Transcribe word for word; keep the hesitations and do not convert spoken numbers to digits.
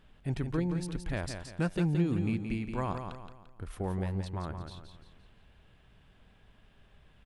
And to bring this to pass, nothing new need be brought before men's minds.